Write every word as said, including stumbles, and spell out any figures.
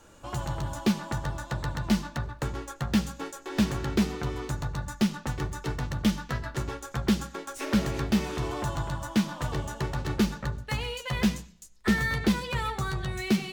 Baby, I know you're wondering